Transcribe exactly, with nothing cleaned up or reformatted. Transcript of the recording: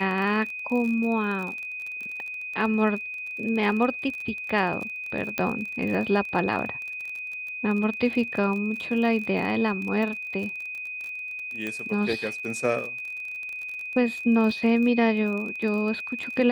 como a, amor, me ha mortificado, perdón, esa es la palabra. Me ha mortificado mucho la idea de la muerte. ¿Y eso por No qué? ¿Qué has sé, pensado? pues no sé, mira, yo, yo escucho que la